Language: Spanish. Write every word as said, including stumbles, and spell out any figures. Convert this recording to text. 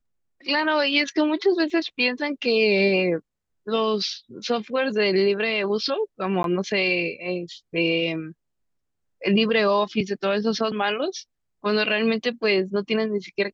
Claro, y es que muchas veces piensan que los softwares de libre uso, como no sé, este, el LibreOffice y todo eso son malos, cuando realmente pues no tienen ni siquiera